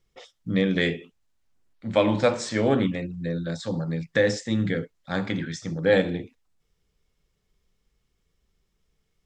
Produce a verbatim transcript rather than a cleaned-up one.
nelle valutazioni, nel, nel- insomma, nel testing anche di questi modelli.